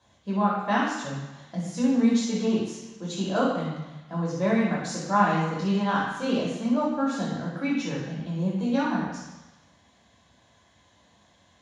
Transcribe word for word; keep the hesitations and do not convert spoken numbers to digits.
He walked faster, and soon reached the gates, which he opened, and was very much surprised that he did not see a single person or creature in any of the yards.